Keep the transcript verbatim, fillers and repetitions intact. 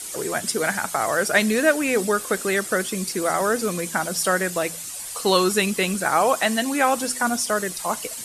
We went two and a half hours. I knew that we were quickly approaching two hours when we kind of started like closing things out. And then we all just kind of started talking.